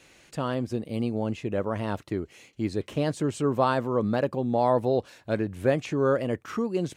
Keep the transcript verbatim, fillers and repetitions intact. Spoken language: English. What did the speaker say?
times than anyone should ever have to. He's a cancer survivor, a medical marvel, an adventurer, and a true inspiration.